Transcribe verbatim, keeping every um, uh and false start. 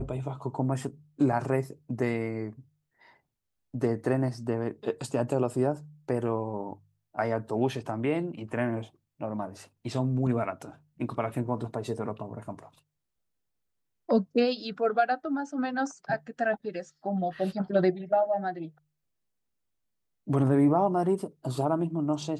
País Vasco, cómo es la red de, de trenes de, de alta velocidad, pero hay autobuses también y trenes normales. Y son muy baratos en comparación con otros países de Europa, por ejemplo. Ok, y por barato más o menos, ¿a qué te refieres? Como por ejemplo de Bilbao a Madrid. Bueno, de Bilbao a Madrid, o sea, ahora mismo no sé